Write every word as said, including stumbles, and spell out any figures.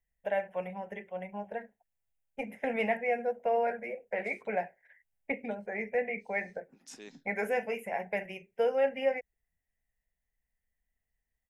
otra, y pones otra y pones otra, y terminas viendo todo el día películas y no se dice ni cuenta. Sí. Entonces pues dice, ay, perdí todo el día